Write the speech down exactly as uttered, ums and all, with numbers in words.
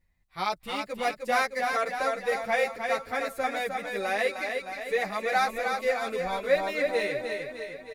हाथीक बच्चाक करतब देखैत कखन समय बितलैक से हमरा सबके अनुभवे नहि भेल।